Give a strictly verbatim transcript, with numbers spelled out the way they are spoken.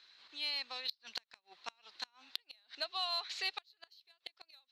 Nie, bo jestem taka uparta. Czy nie? No bo sobie patrzę na świat jako nie